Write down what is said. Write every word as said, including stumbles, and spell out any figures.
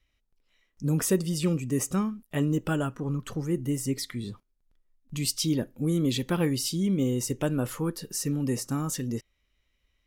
Donc cette vision du destin, elle n'est pas là pour nous trouver des excuses. Du style « oui mais j'ai pas réussi, mais c'est pas de ma faute, c'est mon destin, c'est le destin ».